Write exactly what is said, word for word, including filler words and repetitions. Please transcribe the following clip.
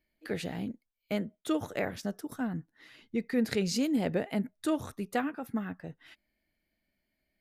zijn en toch ergens naartoe gaan. Je kunt geen zin hebben en toch die taak afmaken.